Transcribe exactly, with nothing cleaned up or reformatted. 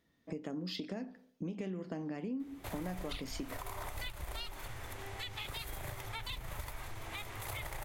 Eta musikak Mikel Urdangarin honakoak ezik.